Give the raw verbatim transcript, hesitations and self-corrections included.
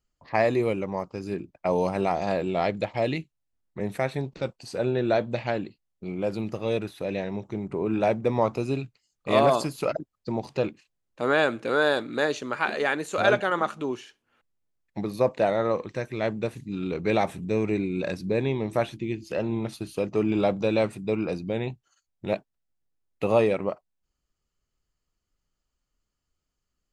حالي ولا معتزل، او هل ع- اللعيب ده حالي؟ ما ينفعش انت بتسألني اللعيب ده حالي، لازم تغير السؤال. يعني ممكن تقول اللعيب ده معتزل، هي نفس اه السؤال بس مختلف. تمام تمام ماشي، مح... يعني سؤالك هل انا ماخدوش. بالظبط، يعني انا لو قلت لك اللعيب ده في ال... بيلعب في الدوري الاسباني، ما ينفعش تيجي تسألني نفس السؤال تقول لي اللعيب ده لعب في الدوري الاسباني. لا، تغير بقى.